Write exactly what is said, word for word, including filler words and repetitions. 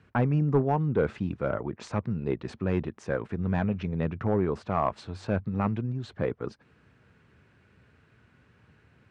I mean the wander fever which suddenly displayed itself in the managing and editorial staffs of certain London newspapers.